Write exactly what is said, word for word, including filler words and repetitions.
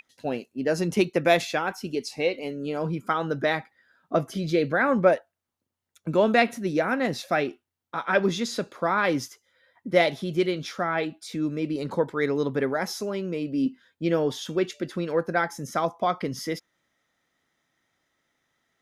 point. He doesn't take the best shots. He gets hit, and, you know, he found the back of T J Brown. But going back to the Yanez fight, I, I was just surprised that he didn't try to maybe incorporate a little bit of wrestling, maybe, you know, switch between orthodox and southpaw consistently.